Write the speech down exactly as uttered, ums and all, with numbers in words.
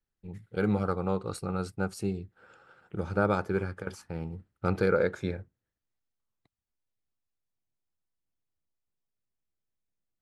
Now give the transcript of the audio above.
غير المهرجانات اصلا انا ذات نفسي لوحدها بعتبرها كارثه يعني. فانت ايه رايك فيها؟